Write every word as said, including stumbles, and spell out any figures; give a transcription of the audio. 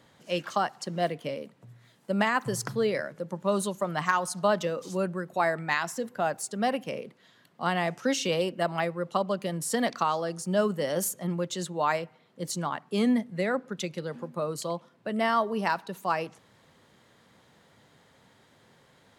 a cut to Medicaid. The math is clear. The proposal from the House budget would require massive cuts to Medicaid. And I appreciate that my Republican Senate colleagues know this, and which is why it's not in their particular proposal, but now we have to fight